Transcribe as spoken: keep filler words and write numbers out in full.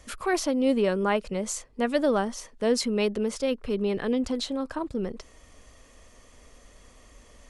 Of course I knew the unlikeness. Nevertheless, those who made the mistake paid me an unintentional compliment.